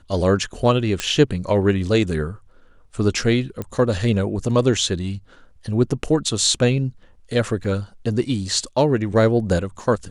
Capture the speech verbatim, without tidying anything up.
A large quantity of shipping already lay there, for the trade of Cartagena with the mother city and with the ports of Spain, Africa, and the East already rivaled that of Carthage.